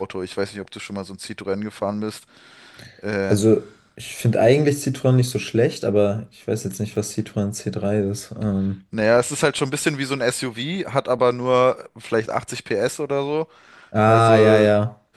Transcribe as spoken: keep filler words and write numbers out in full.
Auto. Ich weiß nicht, ob du schon mal so ein Citroën gefahren bist. Äh, Also, ich finde eigentlich Citroën nicht so schlecht, aber ich weiß jetzt nicht, was Citroën C drei ist. Ähm, Naja, es ist halt schon ein bisschen wie so ein S U V, hat aber nur vielleicht achtzig P S oder so. ah, ja, Also ja.